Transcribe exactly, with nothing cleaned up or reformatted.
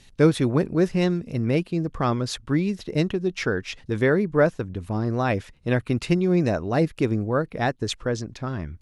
Those who went with him in making the promise breathed into the church the very breath of divine life and are continuing that life-giving work at this present time.